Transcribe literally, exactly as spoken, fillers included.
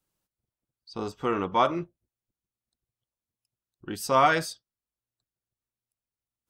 So let's put in a button, resize,